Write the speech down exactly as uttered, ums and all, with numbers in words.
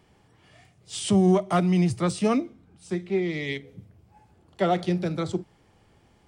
Su administración, sé que cada quien tendrá su